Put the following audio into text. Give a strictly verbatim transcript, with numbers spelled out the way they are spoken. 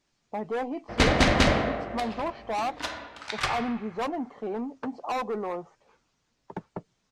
Bei der Hitze schwitzt man so stark, dass einem die Sonnencreme ins Auge läuft.